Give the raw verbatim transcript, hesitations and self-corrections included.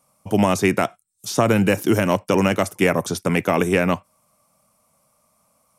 luopumaan siitä sudden death yhden ottelun ekasta kierroksesta, mikä oli hieno,